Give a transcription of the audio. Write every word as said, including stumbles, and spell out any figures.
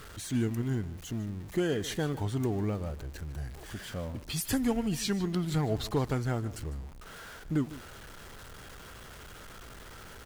있으려면은 좀 꽤 시간을 거슬러 올라가야 될 텐데. 그렇죠. 비슷한 경험이 있으신 분들도 잘 없을 것 같다는 생각은 들어요. 근데